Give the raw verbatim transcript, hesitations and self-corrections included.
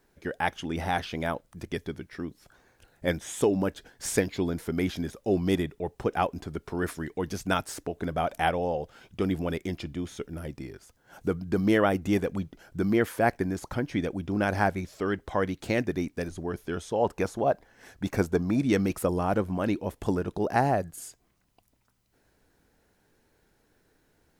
You're actually hashing out to get to the truth. And so much central information is omitted or put out into the periphery or just not spoken about at all. You don't even want to introduce certain ideas. The the mere idea that we, the mere fact in this country that we do not have a third party candidate that is worth their salt. Guess what? Because the media makes a lot of money off political ads.